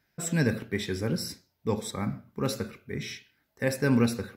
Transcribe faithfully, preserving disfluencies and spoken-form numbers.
Üstüne de kırk beş yazarız. doksan. Burası da kırk beş. Tersten burası da kırk beş.